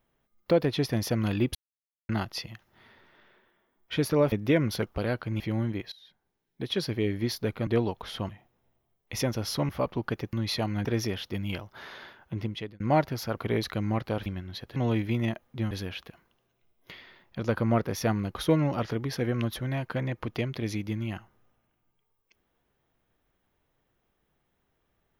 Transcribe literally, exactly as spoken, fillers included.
Toate acestea înseamnă lipsă de imaginație. Și este la fel demn să părea că ne fie un vis. De ce să fie vis dacă deloc somn? Esența somn, faptul că te nu înseamnă trezești din el, în timp ce din moarte s-ar crezi că moartea ar nimeni nu se temului vine din trezește. Iar dacă moartea înseamnă că somnul, ar trebui să avem noțiunea că ne putem trezi din ea.